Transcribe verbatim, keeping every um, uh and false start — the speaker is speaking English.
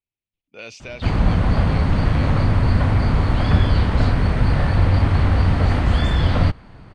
That's that's.